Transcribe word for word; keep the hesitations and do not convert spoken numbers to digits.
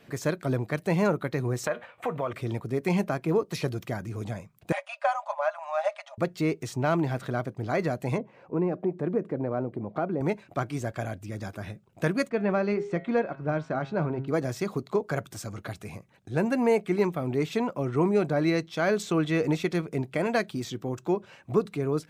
के सर कलम करते हैं और कटे हुए सर फुटबॉल खेलने को देते हैं ताकि वो तशद्दुद के आदी हो जाएं। तहकीकारों को मालूम हुआ है कि जो बच्चे इस नाम निहाद खिलाफत में लाए जाते हैं उन्हें अपनी तरबियत करने वालों के मुकाबले में पाकीज़ा करार दिया जाता है। तरबियत करने वाले सेक्युलर अक़दार से आशना होने की वजह से खुद को करप्ट तस्वुर करते हैं। लंदन में किलियम फाउंडेशन और रोमियो डालिया child soldier initiative in Canada की इस रिपोर्ट को बुध के रोज